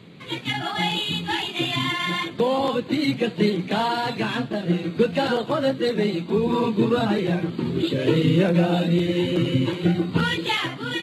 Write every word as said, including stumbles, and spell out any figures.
goobtii kasii kaa gacantani godkada qodatay bay ku gubahayaan shayagaani